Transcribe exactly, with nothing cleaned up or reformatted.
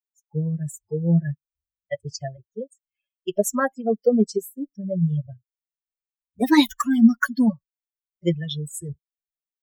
«Скоро, скоро», — отвечал отец и посматривал то на часы, то на небо. «Давай откроем окно», — предложил сын.